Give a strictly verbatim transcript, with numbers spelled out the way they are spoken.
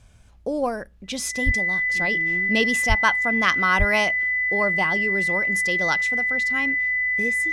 or just stay deluxe, right? Mm-hmm. Maybe step up from that moderate or value resort and stay deluxe for the first time. This is